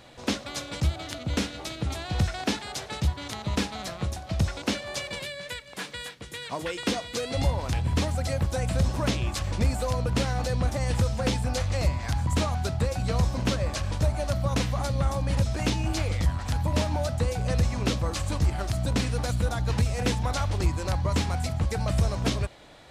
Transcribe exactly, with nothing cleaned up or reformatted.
I wake up in the morning, first I give thanks and praise. Knees on the ground and my hands are raised in the air. Start the day off in prayer, thanking the Father for allowing me to be here for one more day in the universe. To be hurt, to be the best that I could be in his monopoly. Then I brush my teeth, give my son a pep on the